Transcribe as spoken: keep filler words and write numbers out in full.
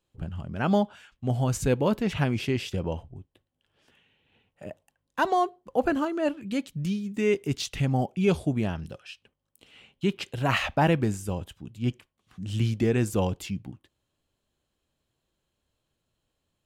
اوپنهایمر، اما محاسباتش همیشه اشتباه بود. اما اوپنهایمر یک دید اجتماعی خوبی هم داشت. یک رهبر به ذات بود، یک لیدر ذاتی بود.